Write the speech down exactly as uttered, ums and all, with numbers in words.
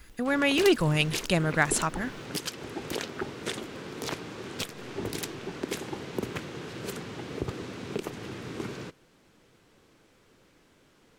And where may you be going, Gamma Grasshopper?